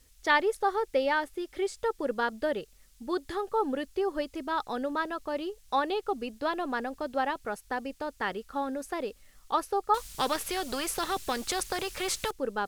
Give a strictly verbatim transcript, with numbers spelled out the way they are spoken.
ଚାରିଶହ ତେୟାଅଶୀ ଖ୍ରୀଷ୍ଟପୂର୍ବାବ୍ଦରେ ବୁଦ୍ଧଙ୍କ ମୃତ୍ୟୁ ହୋଇଥିବା ଅନୁମାନ କରି ଅନେକ ବିଦ୍ୱାନମାନଙ୍କ ଦ୍ୱାରା ପ୍ରସ୍ତାବିତ ତାରିଖ ଅନୁସାରେ ଅଶୋକ ଅବଶ୍ୟ ଦୁଇଶହ ପଞ୍ଚସ୍ତରି ଖ୍ରୀଷ୍ଟପୂର୍ବାବ୍ଦ ।